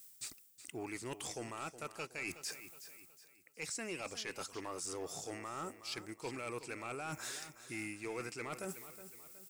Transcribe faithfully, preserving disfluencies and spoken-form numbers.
הוא לבנות חומה תת-קרקעית. איך זה נראה בשטח? כלומר, זו חומה שבמקום לעלות למעלה, היא יורדת למטה?